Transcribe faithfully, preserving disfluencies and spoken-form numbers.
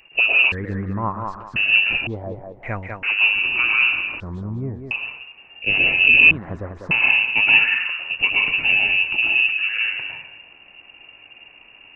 in the mosque. He had held so many years. Has ever